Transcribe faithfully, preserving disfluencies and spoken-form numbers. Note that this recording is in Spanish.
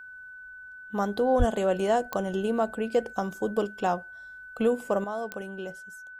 Mantuvo una rivalidad con el Lima Cricket and Football Club, club formado por ingleses.